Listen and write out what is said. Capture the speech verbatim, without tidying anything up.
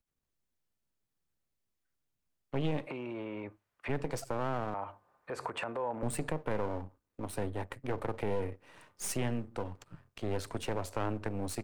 Oye, y fíjate que estaba escuchando música, pero no sé, ya que yo creo que siento que escuché bastante música